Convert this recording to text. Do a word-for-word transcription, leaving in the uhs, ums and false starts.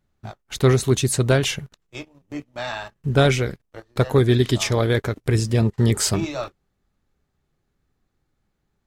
Что же случится дальше? Даже такой великий человек, как президент Никсон,